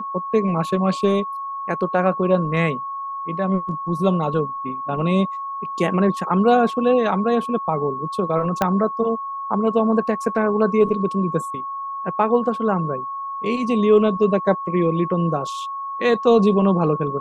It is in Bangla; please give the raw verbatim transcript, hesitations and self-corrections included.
প্রত্যেক মাসে মাসে এত টাকা কইরা নেয়, এটা আমি বুঝলাম না আজ অব্দি। তার মানে কে- মানে আমরা আসলে আমরাই আসলে পাগল, বুঝছো? কারণ হচ্ছে আমরা তো আমরা তো আমাদের ট্যাক্সের টাকাগুলো দিয়ে এদের বেতন দিতেছি, আর পাগল তো আসলে আমরাই। এই যে Leonardo da Caprio, Liton Das, এ তো জীবনও ভালো খেলবে